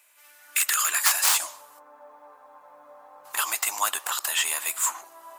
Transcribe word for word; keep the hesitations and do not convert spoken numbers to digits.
et de relaxation. Permettez-moi de partager avec vous